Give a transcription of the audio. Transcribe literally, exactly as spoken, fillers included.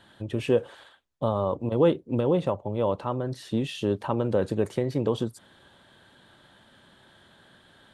就是呃，每位每位小朋友，他们其实他们的这个天性都是